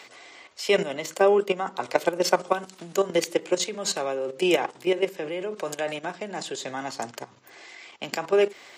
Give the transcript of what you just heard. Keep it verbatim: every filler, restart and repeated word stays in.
siendo en esta última Alcázar de San Juan, donde este próximo sábado, día diez de febrero, pondrán imagen a su Semana Santa. En Campo de